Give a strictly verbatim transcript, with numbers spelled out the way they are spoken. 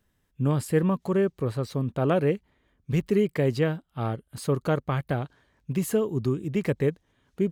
ᱱᱚᱣᱟ ᱥᱮᱨᱢᱟ ᱠᱚᱨᱮ, ᱯᱨᱚᱥᱟᱥᱚᱱ ᱛᱟᱞᱟᱨᱮ ᱵᱷᱤᱛᱨᱤ ᱠᱟᱹᱭᱡᱟᱹ ᱟᱨ ᱥᱚᱨᱠᱟᱨ ᱯᱟᱦᱴᱟ ᱫᱤᱥᱟᱹ ᱩᱫᱩᱜ ᱤᱫᱤ ᱠᱟᱛᱮᱫ